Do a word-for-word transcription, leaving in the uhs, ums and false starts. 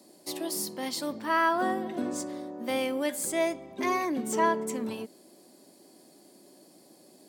Extra special powers, they would sit and talk to me.